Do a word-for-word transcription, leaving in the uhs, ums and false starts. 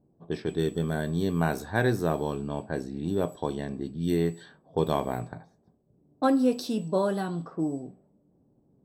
شده به معنی مظهر زوال ناپذیری و پایندگی خداوند هست. آن یکی بالم کو